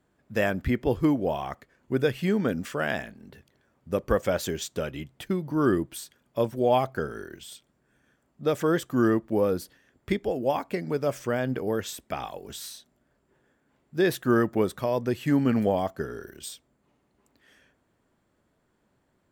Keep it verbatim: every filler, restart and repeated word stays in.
than people who walk with a human friend. The professor studied two groups of walkers. The first group was people walking with a friend or spouse. This group was called the human walkers.